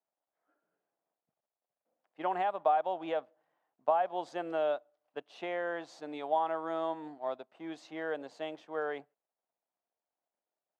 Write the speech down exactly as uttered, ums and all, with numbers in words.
If you don't have a Bible, we have Bibles in the, the chairs in the Awana room or the pews here in the sanctuary.